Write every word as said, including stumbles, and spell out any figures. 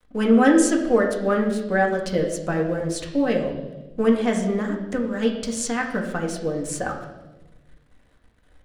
When one supports one's relatives by one's toil, one has not the right to sacrifice oneself.